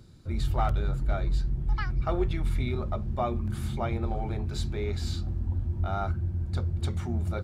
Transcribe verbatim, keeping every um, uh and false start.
These flat earth guys, how would you feel about flying them all into space uh, to, to prove that